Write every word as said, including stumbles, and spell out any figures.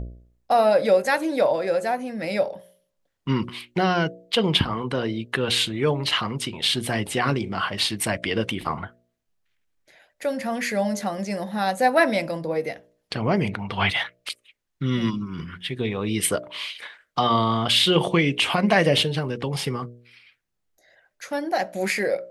呃，有的家庭有，有的家庭没有。嗯，那正常的一个使用场景是在家里吗？还是在别的地方呢？正常使用场景的话，在外面更多一点。在外面更多一点。嗯，嗯，这个有意思。呃，是会穿戴在身上的东西吗？穿戴不是。